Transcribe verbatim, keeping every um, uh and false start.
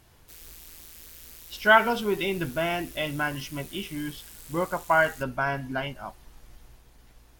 Struggles within the band and management issues broke apart the band line-up.